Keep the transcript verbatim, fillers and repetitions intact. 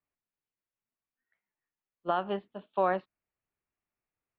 Love is the force